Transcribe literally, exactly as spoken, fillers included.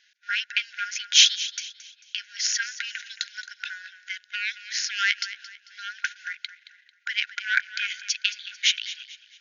ripe and rosy cheeked. It was so beautiful to look upon that all who saw it longed for it, but it brought death to any who should eat it.